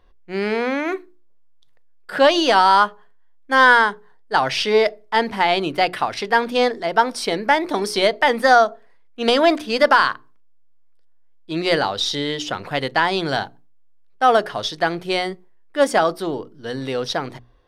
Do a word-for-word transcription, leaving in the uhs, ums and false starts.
嗯，可以啊。那老师安排你在考试当天来帮全班同学伴奏，你没问题的吧？音乐老师爽快地答应了。到了考试当天，各小组轮流上台。